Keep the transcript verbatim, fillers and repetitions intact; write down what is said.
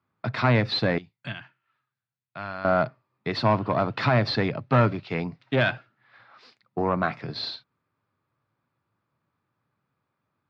a K F C. Yeah. Uh, it's either got to have a K F C, a Burger King. Yeah. Or a Macca's.